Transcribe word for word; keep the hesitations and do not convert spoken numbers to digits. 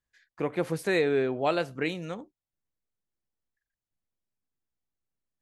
Creo que fue este de Wallace Brain, ¿no?